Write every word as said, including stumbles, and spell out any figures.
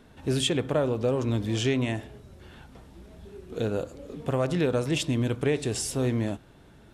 Изучали правила дорожного движения, проводили различные мероприятия с своими